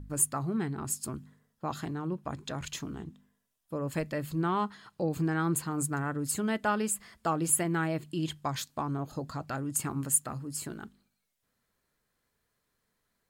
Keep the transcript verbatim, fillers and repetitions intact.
վստահում են Աստծուն, վախենալու պատճառ չունեն, որովհետև նա, ով նրանց հանձնարարություն է տալիս, տալիս է նաև իր պաշտպանող հոգատարության վստահությունը։